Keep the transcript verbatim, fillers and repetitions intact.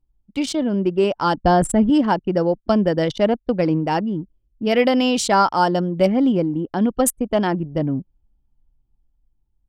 ಬ್ರಿಟಿಷರೊಂದಿಗೆ ಆತ ಸಹಿ ಹಾಕಿದ ಒಪ್ಪಂದದ ಷರತ್ತುಗಳಿಂದಾಗಿ ಎರಡನೇ ಷಾ ಆಲಂ ದೆಹಲಿಯಲ್ಲಿ ಅನುಪಸ್ಥಿತನಾಗಿದ್ದನು.